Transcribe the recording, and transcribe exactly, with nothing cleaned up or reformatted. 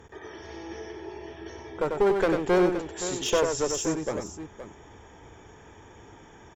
Какой контент сейчас засыпан?